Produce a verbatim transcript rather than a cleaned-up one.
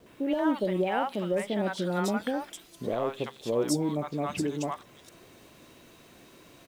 Wie lange? Von ja, von welcher Nationalmannschaft? Ja, ich habe zwei U Nationalspiele gemacht.